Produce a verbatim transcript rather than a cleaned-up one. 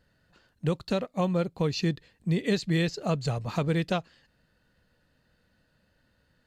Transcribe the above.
ዶክተር ዑመር ኮይሽድ ኒ ኤስ ቢ ኤስ ኣብዛ ሓበሬታ